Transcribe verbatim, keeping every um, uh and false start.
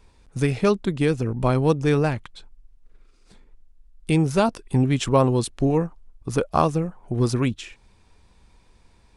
They held together by what they lacked. In that in which one was poor, the other was rich.